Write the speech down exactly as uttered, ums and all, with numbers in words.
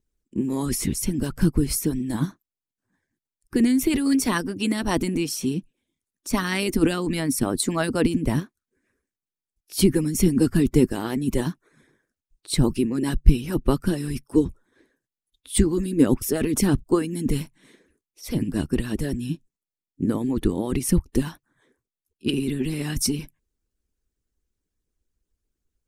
무엇을 생각하고 있었나? 그는 새로운 자극이나 받은 듯이 자아에 돌아오면서 중얼거린다. 지금은 생각할 때가 아니다. 저기 문 앞에 협박하여 있고 죽음이 멱살을 잡고 있는데 생각을 하다니 너무도 어리석다. 일을 해야지.